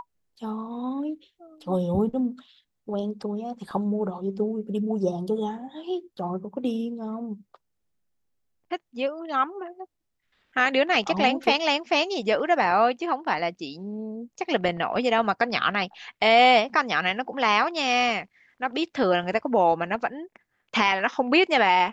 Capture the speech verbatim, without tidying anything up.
Trời ơi, trời ơi, nó quen tôi á thì không mua đồ cho tôi, phải đi mua vàng cho gái. Trời ơi, cô có điên không? Thích dữ lắm á. Hai đứa này Ờ chắc lén thì phén lén phén gì dữ đó bà ơi, chứ không phải là chị chắc là bề nổi gì đâu mà con nhỏ này. Ê, con nhỏ này nó cũng láo nha. Nó biết thừa là người ta có bồ mà nó vẫn thà là nó không biết nha bà.